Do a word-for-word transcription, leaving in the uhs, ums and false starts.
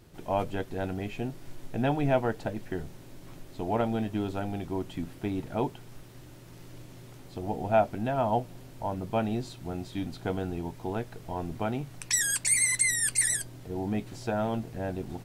object animation, and then we have our type here. So what I'm going to do is I'm going to go to fade out. So what will happen now on the bunnies, when students come in, they will click on the bunny, it will make the sound and it will